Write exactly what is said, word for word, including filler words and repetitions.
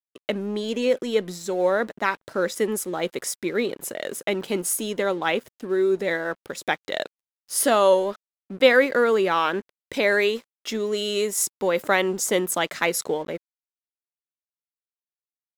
immediately absorb that person's life experiences and can see their life through their perspective. So very early on, Perry, Julie's boyfriend since like high school, they